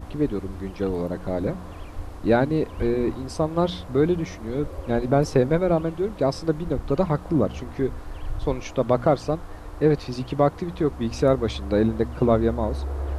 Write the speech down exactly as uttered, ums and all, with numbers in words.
takip ediyorum güncel olarak hala. Yani e, insanlar böyle düşünüyor. Yani ben sevmeme rağmen diyorum ki aslında bir noktada haklılar. Çünkü sonuçta bakarsan evet fiziki bir aktivite yok bilgisayar başında elinde klavye mouse.